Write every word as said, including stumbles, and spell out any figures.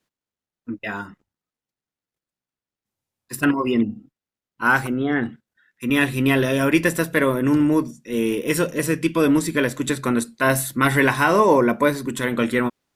Ya, te están moviendo. Ah, genial. Genial, genial. Eh, Ahorita estás, pero en un mood. Eh, eso, ¿ese tipo de música la escuchas cuando estás más relajado o la puedes escuchar en cualquier momento?